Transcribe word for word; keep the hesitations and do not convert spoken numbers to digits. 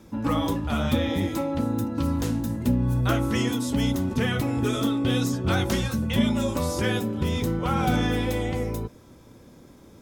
Brown eyes, I feel sweet tenderness, I feel innocently white.